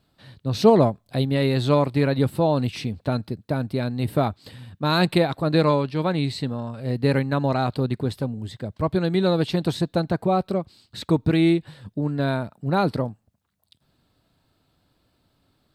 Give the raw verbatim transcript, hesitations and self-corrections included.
non solo ai miei esordi radiofonici tanti, tanti anni fa, ma anche a quando ero giovanissimo ed ero innamorato di questa musica. Proprio nel millenovecentosettantaquattro scoprì un, un altro